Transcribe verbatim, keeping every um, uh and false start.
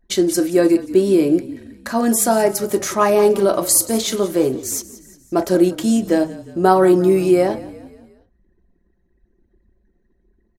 of yogic being coincides with the triangular of special events, Matariki, the Maori New Year,